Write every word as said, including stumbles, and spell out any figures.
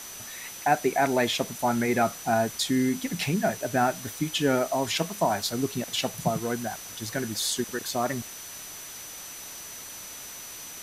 at the Adelaide Shopify meetup uh, to give a keynote about the future of Shopify. So looking at the Shopify roadmap, which is going to be super exciting.